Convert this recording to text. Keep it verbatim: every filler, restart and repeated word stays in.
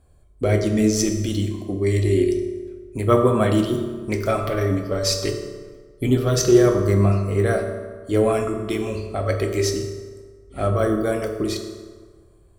bagimezze ebbiri ku bwereere ne bagwa maliri ne Kampala University. Yunivasite ya Bugema era yawanduddemu abategesi aba Uganda